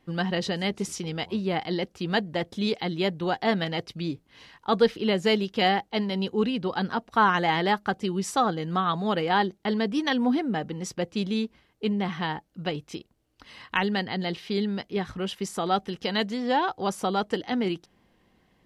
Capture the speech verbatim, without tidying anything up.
المهرجانات السينمائية التي مدت لي اليد وآمنت بي. أضف إلى ذلك أنني أريد أن أبقى على علاقة وصال مع مونريال، المدينة المهمة بالنسبة لي، إنها بيتي. علما أن الفيلم يخرج في الصالات الكندية والصالات الأمريكية.